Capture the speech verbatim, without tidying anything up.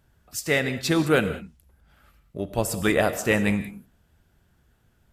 outstanding children, or possibly outstanding